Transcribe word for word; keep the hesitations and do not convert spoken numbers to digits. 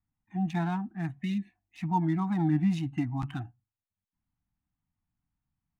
Hin caran ev peyv ji bo mirovên mirî jî tê gotin.